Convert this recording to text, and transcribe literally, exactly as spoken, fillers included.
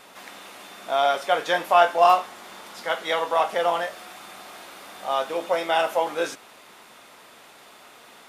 Uh, it's got a Gen five block. It's got the Edelbrock head on it. Uh, dual plane manifold. This